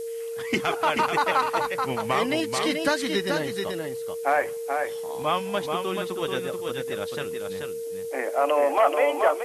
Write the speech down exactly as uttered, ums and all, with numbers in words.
やっぱりもうま エヌエイチケー だけ出てないんですか。はいはい。まんま一通りのところは出てらっしゃるんですね。えー、あのまあメインじゃ